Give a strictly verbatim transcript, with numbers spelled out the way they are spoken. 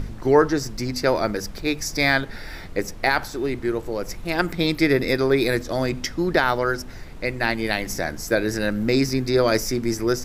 gorgeous detail on this cake stand. It's absolutely beautiful. It's hand painted in Italy, and it's only two dollars and ninety-nine cents. That is an amazing deal. I see these listed